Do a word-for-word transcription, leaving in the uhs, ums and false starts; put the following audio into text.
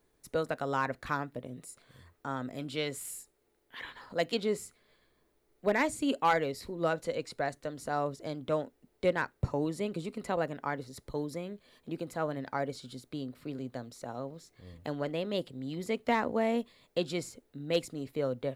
It builds like a lot of confidence. Um, and just, I don't know, like it just, when I see artists who love to express themselves and don't, they're not posing, because you can tell like an artist is posing, and you can tell when an artist is just being freely themselves. Mm. And when they make music that way, it just makes me feel different.